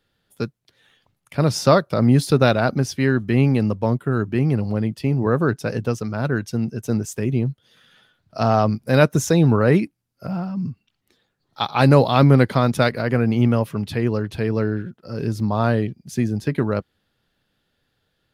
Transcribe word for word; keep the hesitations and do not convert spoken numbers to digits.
that kind of sucked. I'm used to that atmosphere being in the bunker or being in a winning team, wherever it's at. It doesn't matter. It's in, it's in the stadium. Um, and at the same rate, um, I, I know I'm going to contact, I got an email from Taylor. Taylor uh, is my season ticket rep.